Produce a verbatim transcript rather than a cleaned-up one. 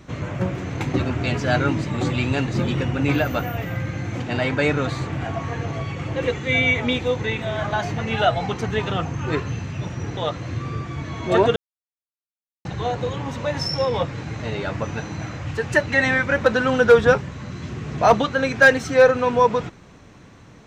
Yung kumpiyansa aron, silingan, sige kag Manila ba? Yan ay virus. Dapat kay Miko bring uh, last Manila, mambot sa drink ron. Eh. Ito ah. Ito. Ito, ito mo sa virus to ba? Eh, abag na. Chat-chat gani, pre, padulong na daw siya. Paabot na lang kita ni Sierra no moabot.